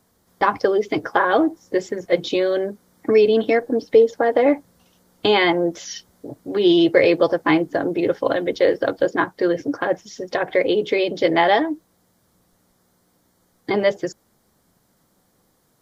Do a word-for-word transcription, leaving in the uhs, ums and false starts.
Noctilucent Clouds. This is a June reading here from Space Weather. And we were able to find some beautiful images of those noctilucent clouds. This is Doctor Adrian Janetta. And this is